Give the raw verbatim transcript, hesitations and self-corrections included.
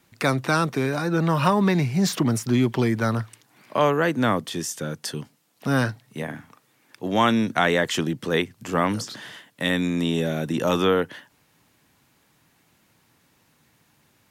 cantante. I don't know, how many instruments do you play, Dana? Oh, right now just uh, two. Eh. Yeah. One I actually play drums, and the uh, the other